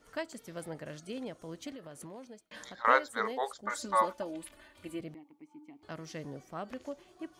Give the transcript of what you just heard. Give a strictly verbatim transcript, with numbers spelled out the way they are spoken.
В качестве вознаграждения получили возможность отправиться на экскурсию в Златоуст, где ребята посетят оружейную фабрику и